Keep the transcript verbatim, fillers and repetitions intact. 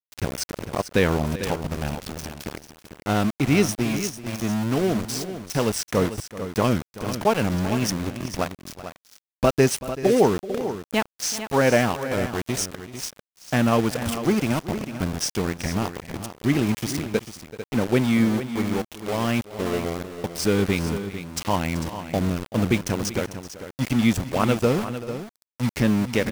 telescope up there on the top of the mountain. Um, it is these, these enormous telescope domes. It's quite an amazing looking plaque. But there's four of them yep. spread out over a distance. And I was, I was reading up on it when this story came up. It's really interesting that, you know, when you when you apply for observing time on the on the big telescope, you can use one of those. You can get a